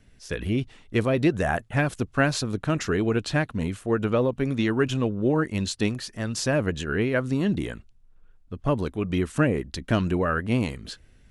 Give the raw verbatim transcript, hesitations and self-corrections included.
said he. "If I did that, half the press of the country would attack me for developing the original war instincts and savagery of the Indian. The public would be afraid to come to our games."